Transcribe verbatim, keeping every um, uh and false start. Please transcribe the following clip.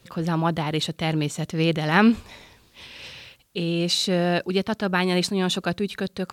hozzá a madár és a természetvédelem. És uh, ugye Tatabányán is nagyon sokat ügyködtök